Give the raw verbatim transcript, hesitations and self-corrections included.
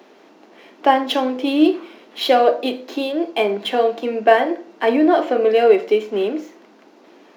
Tan Chong Tee Seow Yit Kin and Cheo Kim Ban are you not familiar with these names